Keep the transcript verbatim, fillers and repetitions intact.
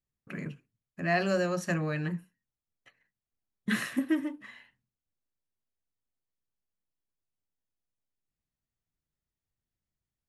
Correr. Para algo debo ser buena.